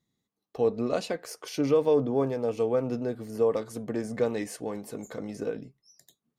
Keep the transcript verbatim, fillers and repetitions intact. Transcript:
"Podlasiak skrzyżował dłonie na żołędnych wzorach zbryzganej słońcem kamizeli."